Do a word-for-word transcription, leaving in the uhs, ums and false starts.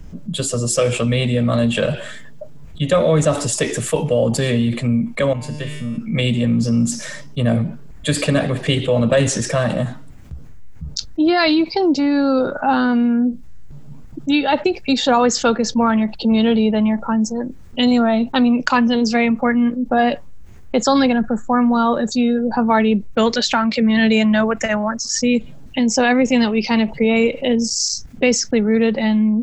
just as a social media manager, you don't always have to stick to football, do you? You can go on to different mediums and, you know, just connect with people on a basis, can't you? Yeah, you can do, um, you, I think you should always focus more on your community than your content. Anyway, I mean, content is very important, but it's only going to perform well if you have already built a strong community and know what they want to see. And so everything that we kind of create is basically rooted in